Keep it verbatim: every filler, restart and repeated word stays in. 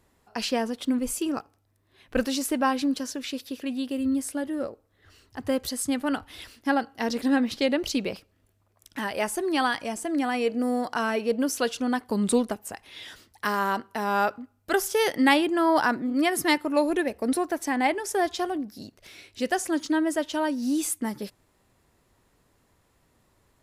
až já začnu vysílat. Protože si vážím času všech těch lidí, kteří mě sledujou. A to je přesně ono. Hele, a řeknu vám ještě jeden příběh. Já jsem měla, já jsem měla jednu, jednu slečnu na konzultace. A, a prostě najednou, a měli jsme jako dlouhodobě konzultace a najednou se začalo dít, že ta slečna mi začala jíst na těch